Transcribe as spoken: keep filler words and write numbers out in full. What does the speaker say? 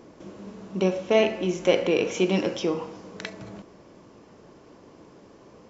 The fact is that the accident occurred